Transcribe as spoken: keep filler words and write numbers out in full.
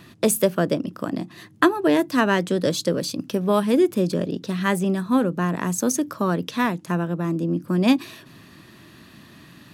استفاده میکنه. اما باید توجه داشته باشیم که واحد تجاری که هزینه ها رو بر اساس کارکرد طبقه بندی میکنه